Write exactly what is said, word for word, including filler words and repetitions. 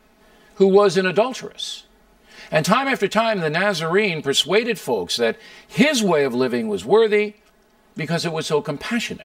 who was an adulteress. And time after time, the Nazarene persuaded folks that his way of living was worthy because it was so compassionate.